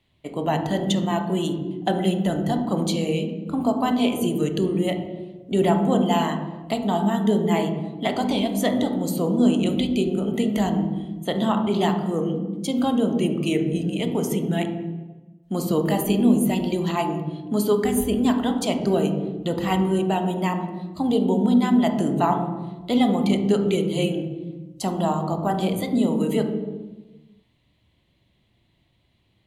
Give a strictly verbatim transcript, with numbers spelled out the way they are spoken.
của bản thân cho ma quỷ, âm linh tầng thấp khống chế, không có quan hệ gì với tu luyện. Điều đáng buồn là cách nói hoang đường này lại có thể hấp dẫn được một số người yêu thích tín ngưỡng tinh thần, dẫn họ đi lạc hướng trên con đường tìm kiếm ý nghĩa của sinh mệnh. Một số ca sĩ nổi danh lưu hành, một số ca sĩ nhạc rock trẻ tuổi được hai mươi ba mươi năm, không đến bốn mươi năm là tử vong. Đây là một hiện tượng điển hình, trong đó có quan hệ rất nhiều với việc